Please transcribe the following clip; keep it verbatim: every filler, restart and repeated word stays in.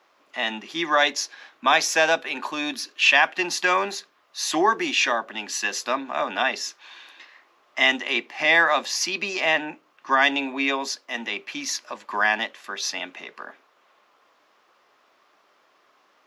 And he writes, my setup includes Shapton stones, Sorby sharpening system, oh nice, and a pair of C B N grinding wheels and a piece of granite for sandpaper.